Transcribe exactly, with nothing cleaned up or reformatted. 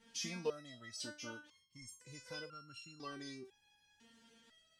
machine learning researcher. He's he's kind of a machine learning